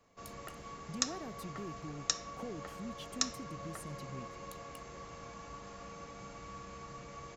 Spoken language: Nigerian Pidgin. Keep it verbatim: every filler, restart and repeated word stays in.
The weather today go cold reach twenty degrees centigrade.